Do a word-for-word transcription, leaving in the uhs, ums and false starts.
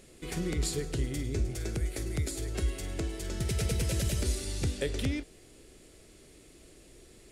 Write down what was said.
Ρίχνεις εκεί, ρίχνεις εκεί, εκεί.